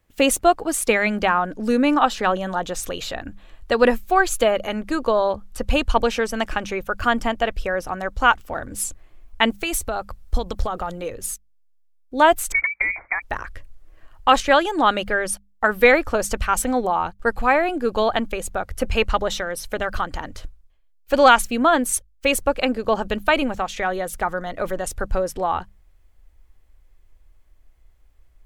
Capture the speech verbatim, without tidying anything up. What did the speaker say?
Facebook was staring down looming Australian legislation that would have forced it and Google to pay publishers in the country for content that appears on their platforms. And Facebook pulled the plug on news. Let's back. Australian lawmakers are very close to passing a law requiring Google and Facebook to pay publishers for their content. For the last few months, Facebook and Google have been fighting with Australia's government over this proposed law.